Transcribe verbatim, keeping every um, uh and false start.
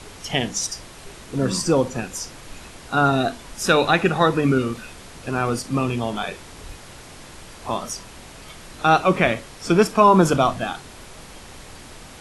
tensed, and they're mm. still tense. Uh, so I could hardly move, and I was moaning all night. Pause. Uh, okay, so this poem is about that.